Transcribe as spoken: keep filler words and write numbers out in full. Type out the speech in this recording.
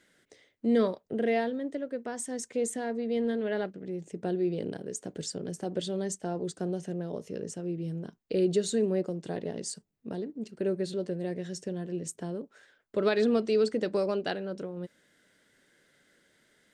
No, realmente lo que pasa es que esa vivienda no era la principal vivienda de esta persona. Esta persona estaba buscando hacer negocio de esa vivienda. Eh, yo soy muy contraria a eso, ¿vale? Yo creo que eso lo tendría que gestionar el Estado por varios motivos que te puedo contar en otro momento.